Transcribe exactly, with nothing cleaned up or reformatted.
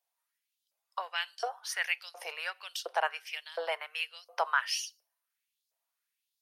Obando se reconcilió con su tradicional enemigo Tomás.